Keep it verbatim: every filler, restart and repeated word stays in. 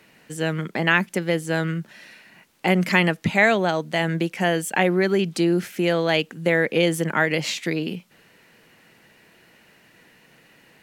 and activism and kind of paralleled them, because I really do feel like there is an artistry